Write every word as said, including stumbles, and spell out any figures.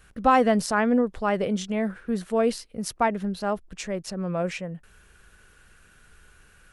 Goodbye then, Simon, replied the engineer, whose voice, in spite of himself, betrayed some emotion.